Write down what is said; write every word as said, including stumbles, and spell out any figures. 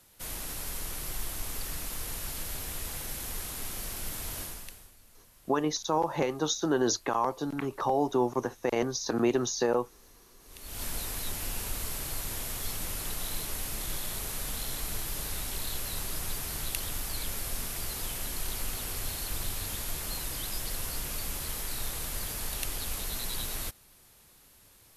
When he saw Henderson in his garden, he called over the fence and made himself